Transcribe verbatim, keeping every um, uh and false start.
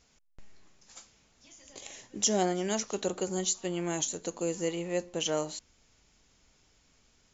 джой она немножко только значит понимаешь что такое изо ревет пожалуйста